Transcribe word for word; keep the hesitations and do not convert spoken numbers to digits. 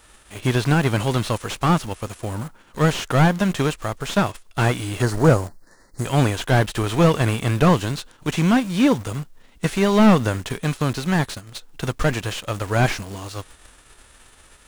He does not even hold himself responsible for the former, or ascribe them to his proper self, that is his will. He only ascribes to his will any indulgence which he might yield them if he allowed them to influence his maxims, to the prejudice of the rational laws of